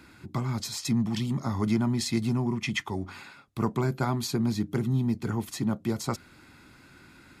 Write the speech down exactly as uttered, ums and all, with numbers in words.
Palác s cimbuřím a hodinami s jedinou ručičkou. Proplétám se mezi prvními trhovci na Piazza